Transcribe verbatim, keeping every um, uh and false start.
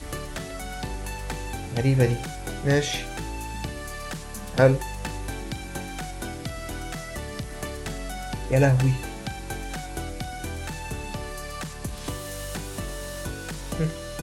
غريبة دي. ماشي حلو. يا لهوي